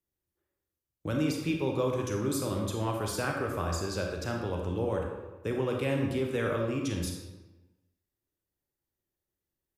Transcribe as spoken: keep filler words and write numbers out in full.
When these people go to Jerusalem to offer sacrifices at the temple of the Lord, they will again give their allegiance